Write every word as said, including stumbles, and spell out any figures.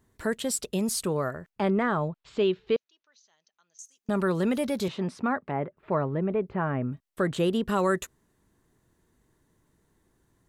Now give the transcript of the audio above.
purchased in-store. And now, save fifty percent on the Sleep Number limited edition smart bed for a limited time. For J D Power